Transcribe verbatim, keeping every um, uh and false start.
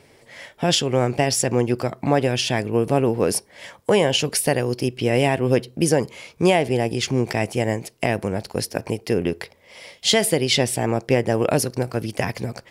Hasonlóan persze mondjuk a magyarságról valóhoz olyan sok sztereotípia járul, hogy bizony nyelvileg is munkát jelent elvonatkoztatni tőlük. Se szeri, se száma például azoknak a vitáknak,